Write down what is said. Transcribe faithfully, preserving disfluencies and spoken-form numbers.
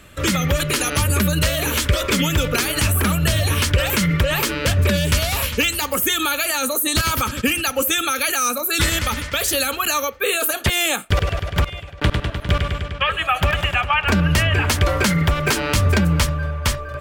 Viva bote da barra na bandeira, todo mundo pra ir na saundeira. Ainda por cima, galha só se lava. Ainda por cima, galha só se limpa. Peixe na mura, copinha sem pinha. Viva bote da barra na bandeira.